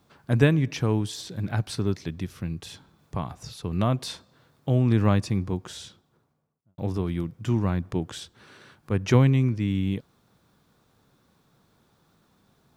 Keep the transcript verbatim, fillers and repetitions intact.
And then you chose an absolutely different path. So not only writing books, although you do write books, but joining the